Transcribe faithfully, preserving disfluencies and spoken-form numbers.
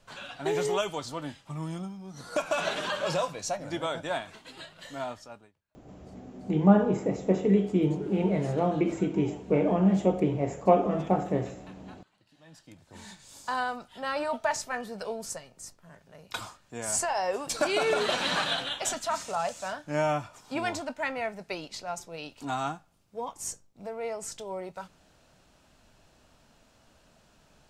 And then just the low voices, wasn't he? That was Elvis, sang it. Do both, yeah. Well, sadly. Demand is especially keen in and around big cities, where online shopping has caught on fastest. Um, now, you're best friends with All Saints, apparently. Yeah. So, you... It's a tough life, huh? Yeah. You went to the premiere of The Beach last week. Uh-huh. What's the real story behind...